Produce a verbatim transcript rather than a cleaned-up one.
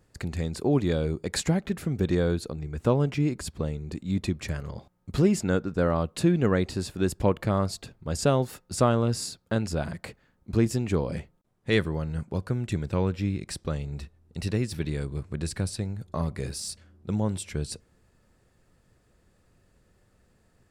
It contains audio extracted from videos on the Mythology Explained YouTube channel. Please note that there are two narrators for this podcast, myself, Silas, and Zach. Please enjoy. Hey everyone, welcome to Mythology Explained. In today's video, we're discussing Argus, the monstrous